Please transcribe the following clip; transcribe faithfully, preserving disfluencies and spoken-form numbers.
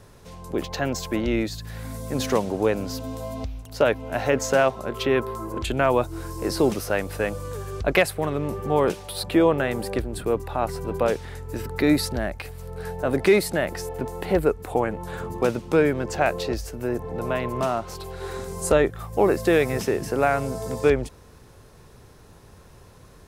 which tends to be used in stronger winds. So a headsail, a jib, a genoa, it's all the same thing. I guess one of the more obscure names given to a part of the boat is the gooseneck. Now the gooseneck's the pivot point where the boom attaches to the, the main mast. So all it's doing is it's allowing the boom to